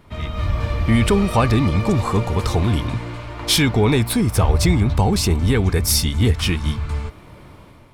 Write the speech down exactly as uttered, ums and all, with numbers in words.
与中华人民共和国同龄，是国内最早经营保险业务的企业之一。